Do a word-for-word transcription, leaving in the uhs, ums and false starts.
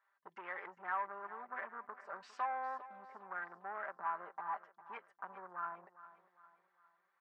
The Dare is now available wherever books are sold. You can learn more about it at get underlined